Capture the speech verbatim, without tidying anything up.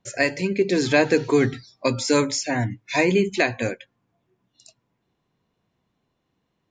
I think it is rather good, observed Sam, highly flattered.